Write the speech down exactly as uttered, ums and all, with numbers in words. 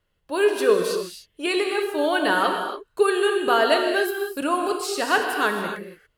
پُرجوش ییٚلہ مےٚ فون آو کُلن بالن منٛز روومت شہد ژھانٛڈنہٕ۔